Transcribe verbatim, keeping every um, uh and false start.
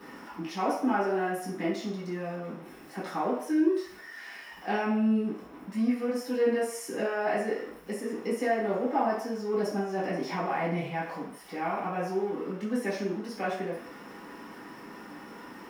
und schaust mal, sondern es sind Menschen, die dir vertraut sind. Ähm, wie würdest du denn das, äh, also es ist, ist ja in Europa heute so, dass man sagt, also ich habe eine Herkunft, ja, aber so, du bist ja schon ein gutes Beispiel dafür.